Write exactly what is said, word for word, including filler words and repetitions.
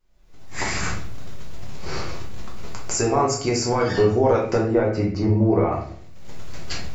цыманские свадьбы город тольятти тимура